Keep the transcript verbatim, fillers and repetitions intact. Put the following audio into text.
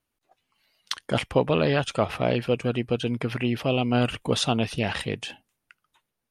Gall pobl eu hatgoffa ei fod wedi bod yn gyfrifol am yr gwasanaeth iechyd.